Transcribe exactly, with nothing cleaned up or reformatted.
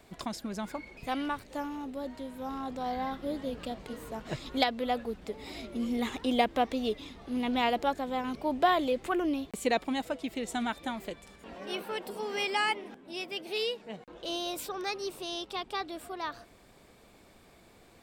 On transmet aux enfants. Saint-Martin boit du vin dans la rue des Capucins. Il a bu la goutte. Il l'a, il l'a pas payé. On l'a mis à la porte avec un cobat, les poils au nez. C'est la première fois qu'il fait le Saint-Martin en fait. Il faut trouver l'âne. Il était gris. Et son âne il fait caca de foulard.